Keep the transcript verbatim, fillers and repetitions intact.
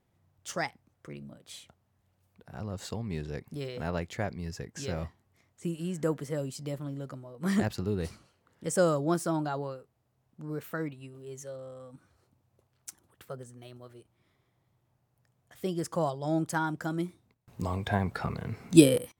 trap, pretty much. I love soul music. Yeah. And I like trap music, yeah. so. See, he's dope as hell. You should definitely look him up. Absolutely. It's uh, one song I would refer to you is, uh, what the fuck is the name of it? I think it's called Long Time Coming. Long Time Coming. Yeah.